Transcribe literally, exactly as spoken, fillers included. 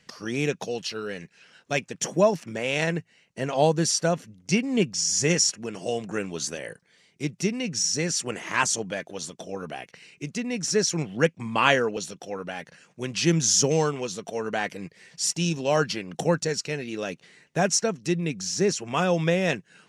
create a culture, and like the twelfth man and all this stuff didn't exist when Holmgren was there. It didn't exist when Hasselbeck was the quarterback. It didn't exist when Rick Meyer was the quarterback, when Jim Zorn was the quarterback, and Steve Largent, Cortez Kennedy. Like, that stuff didn't exist. When my old man